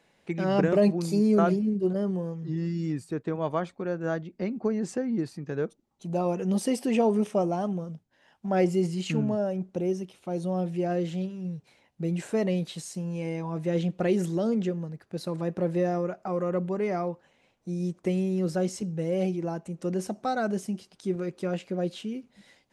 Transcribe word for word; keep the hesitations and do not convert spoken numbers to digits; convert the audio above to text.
Aquele Ah, branco bonito, branquinho, sabe? lindo, né, mano? Isso, eu tenho uma vasta curiosidade em conhecer isso, entendeu? Que da hora. Não sei se tu já ouviu falar, mano, mas existe Hum. uma empresa que faz uma viagem bem diferente, assim, é uma viagem pra Islândia, mano, que o pessoal vai pra ver a aura- a aurora boreal. E tem os icebergs lá, tem toda essa parada, assim, que, que, vai- que eu acho que vai te,